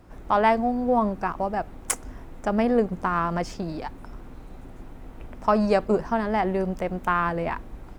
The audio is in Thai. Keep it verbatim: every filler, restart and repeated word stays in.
ตอนแรกง่วงๆกะว่าแบบจะไม่ลืมตามาฉี่อ่ะพอเหยียบอึเท่านั้นแหละลืมเต็มตาเลยอ่ะ